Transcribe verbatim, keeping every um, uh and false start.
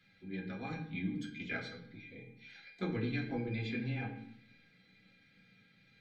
तो ये दवा यूज की जा सकती है। तो बढ़िया कॉम्बिनेशन है। आप